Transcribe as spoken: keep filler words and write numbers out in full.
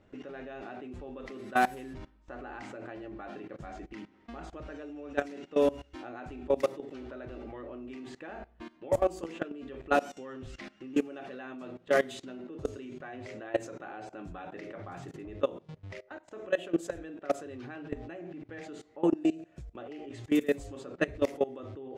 talaga ang ating Fobato dahil sa taas ng kanyang battery capacity. Mas matagal mo gamit to ang ating Fobato kung talagang more on games ka, more on social media platforms, hindi mo na kailangan mag-charge ng two to three times dahil sa taas ng battery capacity nito. At sa presyong seven thousand nine hundred ninety pesos only, mai-experience mo sa Tecno Fobato